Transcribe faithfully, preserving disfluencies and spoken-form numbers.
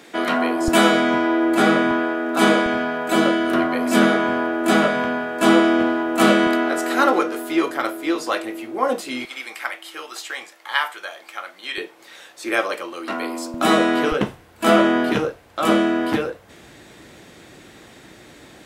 That's kind of what the feel kind of feels like, and if you wanted to, you could even kind of kill the strings after that and kind of mute it. So you'd have like a low E bass. Up, kill it, up, kill it, up, kill it.